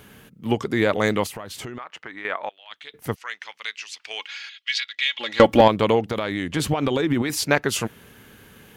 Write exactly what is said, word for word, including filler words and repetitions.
look at the Outlandos race too much, but yeah, I like it. For free and confidential support, visit the gambling helpline dot org dot a u. Just one to leave you with, Snackers from